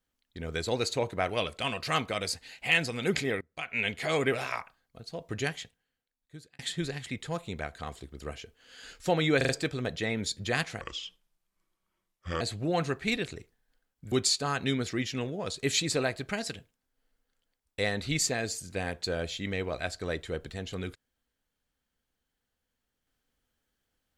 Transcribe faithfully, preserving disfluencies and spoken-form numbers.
You know, there's all this talk about, well, if Donald Trump got his hands on the nuclear button and code, it, ah, well, it's all projection. Who's actually, who's actually talking about conflict with Russia? Former U S diplomat James Jatras has warned repeatedly would start numerous regional wars if she's elected president. And he says that uh, she may well escalate to a potential nuclear